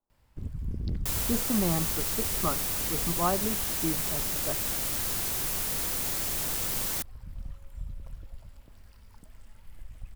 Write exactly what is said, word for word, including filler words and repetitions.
This demand for six months was widely perceived as excessive.